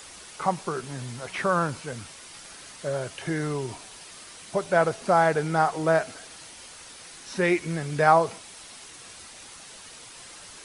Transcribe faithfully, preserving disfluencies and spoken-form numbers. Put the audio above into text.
comfort and assurance, and uh, to put that aside and not let Satan and doubt